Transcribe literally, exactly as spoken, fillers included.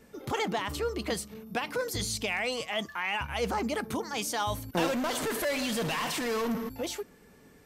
put a bathroom because backrooms is scary, and I, if I'm gonna poop myself, I would much prefer to use a bathroom. Wish we